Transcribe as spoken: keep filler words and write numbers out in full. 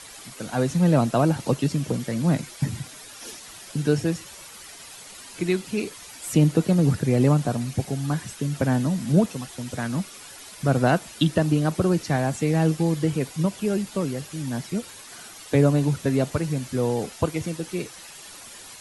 A veces me levantaba a las ocho y cincuenta y nueve. Entonces, creo que siento que me gustaría levantarme un poco más temprano, mucho más temprano, ¿verdad? Y también aprovechar a hacer algo de ejercicio. No quiero ir todavía al gimnasio, pero me gustaría, por ejemplo, porque siento que